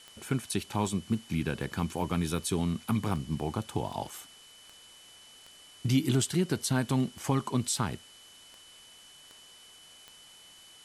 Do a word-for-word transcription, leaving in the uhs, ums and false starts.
fünfzigtausend Mitglieder der Kampforganisation am Brandenburger Tor auf. Die Illustrierte Zeitung Volk und Zeit